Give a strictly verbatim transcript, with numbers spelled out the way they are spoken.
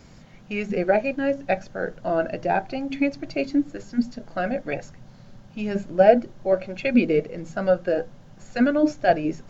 He is a recognized expert on adapting transportation systems to climate risk. He has led or contributed in some of the seminal studies